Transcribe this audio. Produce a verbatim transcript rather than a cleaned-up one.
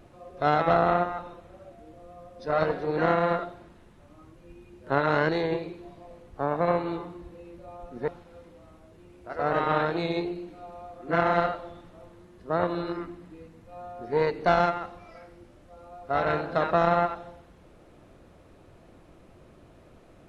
Papa Sarjuna Tani Aham Sarvani Na Tvam Veta Parantapa